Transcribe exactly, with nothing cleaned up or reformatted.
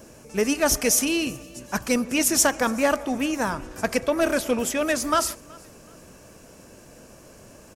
le digas que sí, a que empieces a cambiar tu vida, a que tomes resoluciones más